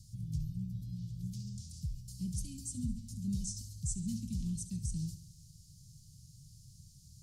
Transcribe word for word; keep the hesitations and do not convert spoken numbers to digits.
I'd say some of the most significant aspects of